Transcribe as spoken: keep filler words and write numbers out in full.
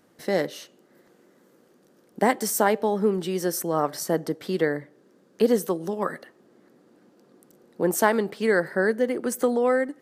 fish. That disciple whom Jesus loved said to Peter, "It is the Lord." When Simon Peter heard that it was the Lord,